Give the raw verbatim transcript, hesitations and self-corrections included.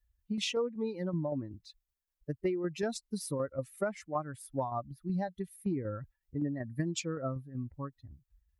he showed me in a moment that they were just the sort of freshwater swabs we had to fear in an adventure of importance.